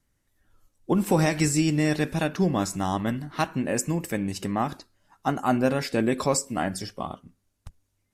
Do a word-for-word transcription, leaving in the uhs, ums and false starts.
Unvorhergesehene Reparaturmaßnahmen hatten es notwendig gemacht, an anderer Stelle Kosten einzusparen.